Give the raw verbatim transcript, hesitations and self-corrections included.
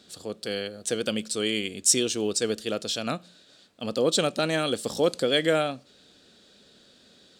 לפחות הצוות המקצועי הצהיר שהוא רוצה בתחילת השנה. המטרות של נתניה, לפחות כרגע,